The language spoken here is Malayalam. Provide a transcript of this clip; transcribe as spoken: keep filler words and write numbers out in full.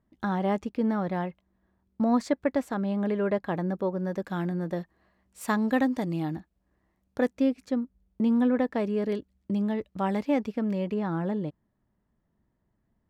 ആരാധിക്കുന്ന ഒരാൾ മോശപ്പെട്ട സമയങ്ങളിലൂടെ കടന്നുപോകുന്നത് കാണുന്നത് സങ്കടം തന്നെയാണ്. പ്രത്യേകിച്ചും നിങ്ങളുടെ കരിയറിൽ നിങ്ങൾ വളരെയധികം നേടിയ ആളല്ലേ.